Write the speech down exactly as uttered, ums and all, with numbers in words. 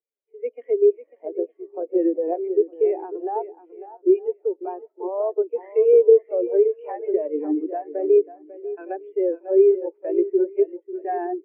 چیزی که خیلی ازش خاطره دارم این بود که اغلب به این صحبت‌ها با که خیلی سالهای کمی در ایران بودن ولی اغلب شعرهای مختلفی رو حفظ بودن